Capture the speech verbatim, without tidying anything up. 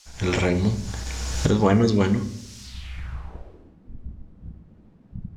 El remo. Es bueno, es bueno.